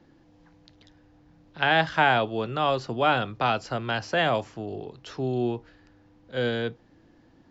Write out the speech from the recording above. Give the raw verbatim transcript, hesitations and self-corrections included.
I have not once but myself to uh,